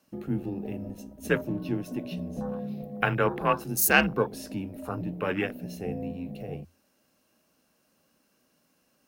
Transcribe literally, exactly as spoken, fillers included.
approval in several jurisdictions and are part of the Sandbox scheme funded by the F S A in the U K.